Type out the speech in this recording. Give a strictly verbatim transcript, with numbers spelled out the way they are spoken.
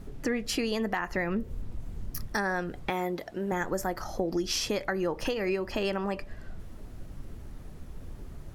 threw Chewie in the bathroom. Um, and Matt was like, holy shit, are you okay? Are you okay? And I'm like,